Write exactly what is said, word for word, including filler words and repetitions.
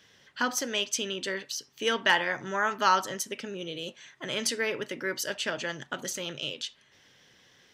help to make teenagers feel better, more involved into the community, and integrate with the groups of children of the same age.